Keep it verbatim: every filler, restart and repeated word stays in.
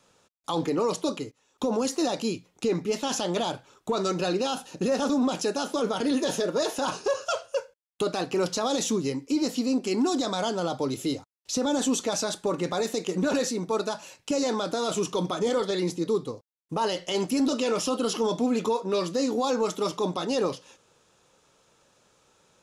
aunque no los toque, como este de aquí, que empieza a sangrar, cuando en realidad le he dado un machetazo al barril de cerveza. Total, que los chavales huyen y deciden que no llamarán a la policía. Se van a sus casas porque parece que no les importa que hayan matado a sus compañeros del instituto. Vale, entiendo que a nosotros como público nos da igual vuestros compañeros,